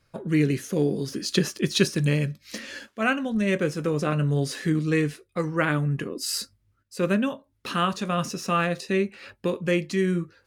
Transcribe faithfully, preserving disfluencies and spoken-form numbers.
not really foes. It's just it's just a name. But animal neighbours are those animals who live around us. So they're not part of our society, but they do